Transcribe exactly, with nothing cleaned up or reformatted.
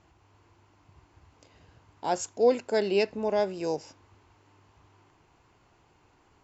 а сколько лет муравьев